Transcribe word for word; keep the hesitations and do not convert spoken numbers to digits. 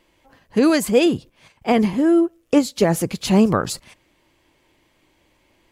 Who is he? And who is Jessica Chambers?